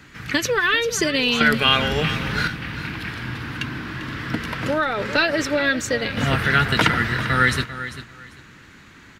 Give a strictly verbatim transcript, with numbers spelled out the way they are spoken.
That's where I'm That's sitting. Water bottle. Bro, that is where I'm sitting. Oh, I forgot the charger. Or is it? Or is it? Or is it?